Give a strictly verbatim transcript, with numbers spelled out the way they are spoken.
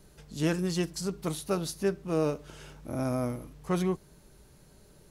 жеріне жеткізіп, дұрыстап істеп, көзге